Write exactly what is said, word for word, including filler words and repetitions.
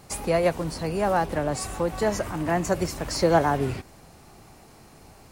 I aconseguí abatre les fotges amb gran satisfacció de l'avi.